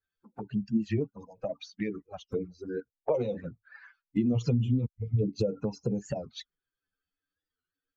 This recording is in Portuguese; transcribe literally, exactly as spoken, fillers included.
um pouco inteligente, ele não está a perceber o que nós estamos a... Whatever. E nós estamos mesmo já tão estressados